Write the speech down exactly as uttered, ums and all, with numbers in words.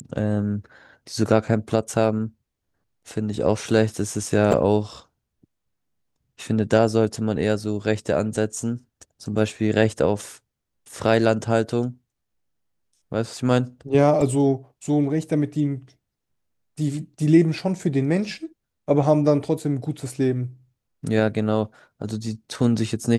ähm, die so gar keinen Platz haben, finde ich auch schlecht. Es ist ja auch, ich finde, da sollte man eher so Rechte ansetzen. Zum Beispiel Recht auf Freilandhaltung. Weißt du, was ich meine? Ja, also so ein Recht, damit die, die, die leben schon für den Menschen, aber haben dann trotzdem ein gutes Leben. Ja, genau. Also die tun sich jetzt nicht